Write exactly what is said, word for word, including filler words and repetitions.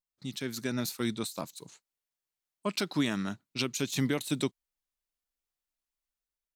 względem swoich dostawców. Oczekujemy, że przedsiębiorcy do